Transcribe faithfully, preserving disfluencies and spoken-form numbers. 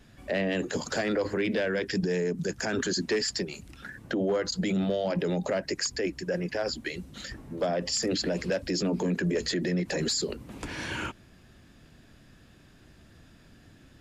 and kind of redirect the, the country's destiny towards being more a democratic state than it has been. But it seems like that is not going to be achieved anytime soon.